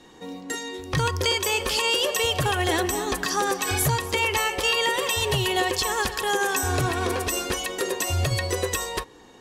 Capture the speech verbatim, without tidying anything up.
तोते देखेई बिकल मुख सते डाकिलानी नील चक्र